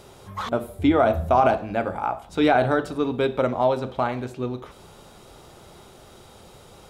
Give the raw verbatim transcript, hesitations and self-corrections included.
A fear I thought I'd never have. So yeah, it hurts a little bit, but I'm always applying this little